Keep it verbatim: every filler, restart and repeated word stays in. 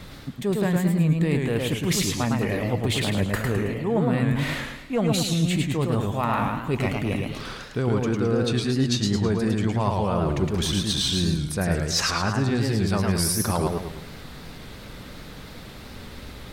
就算是面对的是不喜欢的人或不喜欢的客人，如果我们用心去做的话，会改变。对，我觉得其实一期一会这一句话，后来我就不是只是在茶这件事情上面思考我